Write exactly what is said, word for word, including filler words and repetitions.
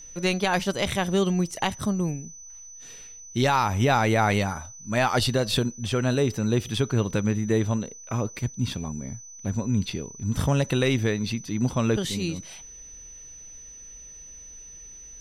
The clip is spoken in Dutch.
Ik denk, ja, als je dat echt graag wilde, moet je het eigenlijk gewoon doen. Ja, ja, ja, ja. Maar ja, als je daar zo, zo naar leeft, dan leef je dus ook de hele tijd met het idee van... oh, ik heb niet zo lang meer. Lijkt me ook niet chill. Je moet gewoon lekker leven en je ziet, je moet gewoon leuke dingen doen. Precies.